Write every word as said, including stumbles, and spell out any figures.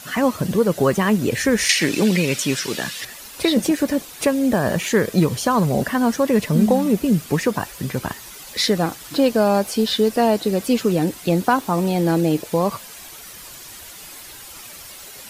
还有很多的国家也是使用这个技术的。这个技术它真的是有效的吗？我看到说这个成功率并不是百分之百。是的，这个其实在这个技术研研发方面呢，美国